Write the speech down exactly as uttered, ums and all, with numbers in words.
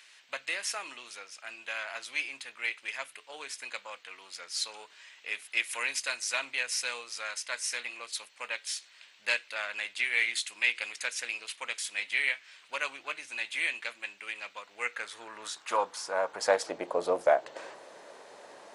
But there are some losers, and uh, as we integrate, we have to always think about the losers. So if, if for instance, Zambia sells, uh, starts selling lots of products that uh, Nigeria used to make, and we start selling those products to Nigeria, what are we, what is the Nigerian government doing about workers who lose jobs uh, precisely because of that?